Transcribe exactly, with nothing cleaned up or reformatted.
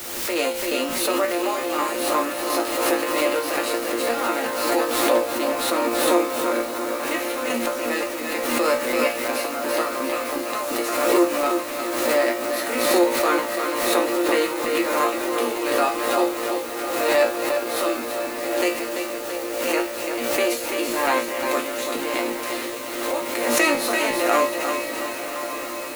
Beting, så var det många som följde med och särskilt det här med åtstoppning som väntat väldigt mycket förberedda som det sa om de fantastiska unga skridskoåkarna som blev otroliga och som lägger helt bäst i det här på just det. Och sen så är det allt